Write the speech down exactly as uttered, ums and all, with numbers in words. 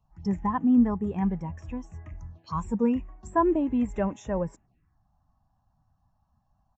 Does that mean they'll be ambidextrous? Possibly. Some babies don't show a